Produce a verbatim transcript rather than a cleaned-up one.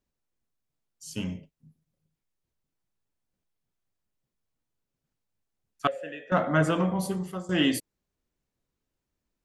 Sim. Facilita, mas eu não consigo fazer isso.